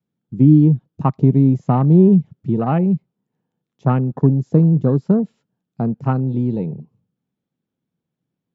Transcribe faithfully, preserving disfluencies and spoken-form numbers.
V. Pakirisamy Pillai, Chan Khun Sing Joseph, and Tan Lee Ling.